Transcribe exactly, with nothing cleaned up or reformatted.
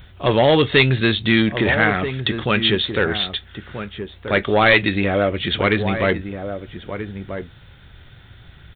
Of all the things this dude could have to quench his thirst, like why does he have apple juice? Why doesn't he buy? Why doesn't he buy